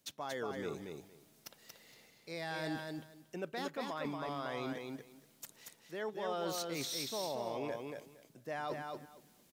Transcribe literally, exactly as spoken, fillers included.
inspire me. And in the back, in the back of, my of my mind, mind there was, there was a, a song that, that